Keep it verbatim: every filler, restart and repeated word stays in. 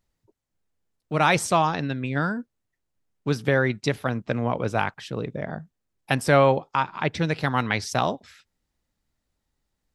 what I saw in the mirror was very different than what was actually there. And so I, I turned the camera on myself